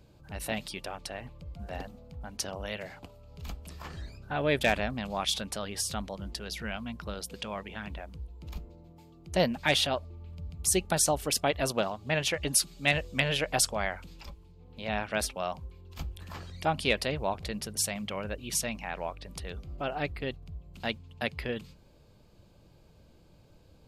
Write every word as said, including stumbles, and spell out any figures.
I thank you, Dante. Then, until later. I waved at him and watched until he stumbled into his room and closed the door behind him. Then I shall seek myself respite as well, Manager, Man Manager Esquire. Yeah, rest well. Don Quixote walked into the same door that Yi Sang had walked into, but I could... I... I could...